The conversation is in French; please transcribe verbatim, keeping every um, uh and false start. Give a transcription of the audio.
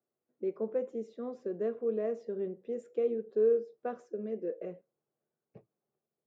Les compétitions se déroulaient sur une piste caillouteuse parsemée de haies.